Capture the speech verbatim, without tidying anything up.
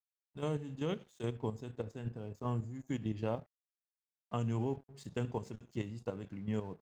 Non, je dirais que c'est un concept assez intéressant vu que déjà, en Europe, c'est un concept qui existe avec l'Union européenne.